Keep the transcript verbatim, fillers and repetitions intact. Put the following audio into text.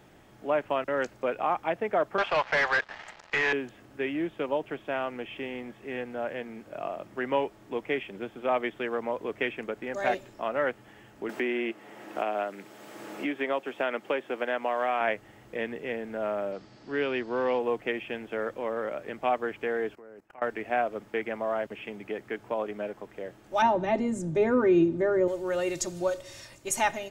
life on Earth, but I, I think our personal favorite is the use of ultrasound machines in, uh, in uh, remote locations. This is obviously a remote location, but the impact right. on Earth would be um, using ultrasound in place of an M R I in, in uh, really rural locations or, or uh, impoverished areas where it's hard to have a big M R I machine to get good quality medical care. Wow, that is very, very related to what is happening